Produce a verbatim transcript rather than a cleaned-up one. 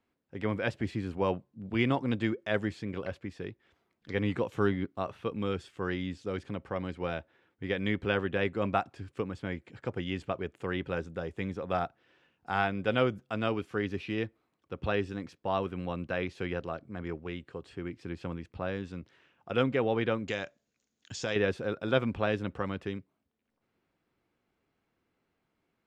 again, with S P Cs as well, we're not going to do every single S P C. Again, you got through uh, Futmas, Freeze, those kind of promos where we get a new player every day. Going back to Futmas maybe a couple of years back, we had three players a day, things like that. And I know, I know with Freeze this year, the players didn't expire within one day, so you had like maybe a week or two weeks to do some of these players. And I don't get why we don't get, say there's eleven players in a promo team.